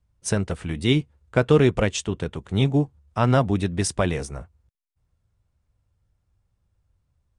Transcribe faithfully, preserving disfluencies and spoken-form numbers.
процентов людей, которые прочтут эту книгу, она будет бесполезна.